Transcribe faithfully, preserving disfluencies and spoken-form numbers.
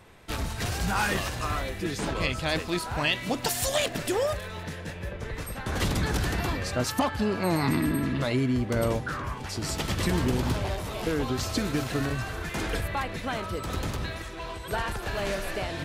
Nice. Okay, can I please plant? What the flip, dude? This guy's fucking mm, eighty, bro. This is too good. They're just too good for me. Spike planted. Last player standing.